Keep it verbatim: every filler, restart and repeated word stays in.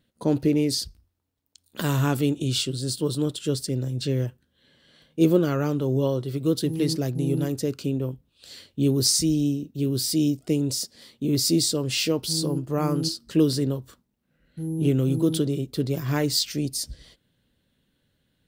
companies are having issues. This was not just in Nigeria. Even around the world, if you go to a place mm-hmm. like the United Kingdom, you will see you will see things, you will see some shops, mm-hmm. some brands closing up. Mm-hmm. You know, you go to the to the high streets,